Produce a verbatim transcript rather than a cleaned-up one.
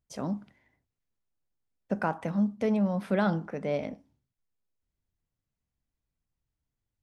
ションとかって本当にもうフランクで、